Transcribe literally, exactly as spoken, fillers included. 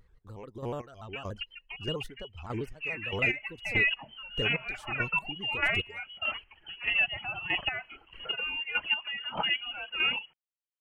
ঘড় ঘড় আওয়াজ যেন সেটা ভালো থাকার লড়াই করছে, তেমনটা শোনা খুবই কষ্টকর।